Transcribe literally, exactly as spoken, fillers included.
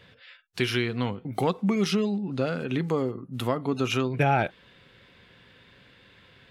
Ты же, ну, год бы жил, да, либо два года жил. Да.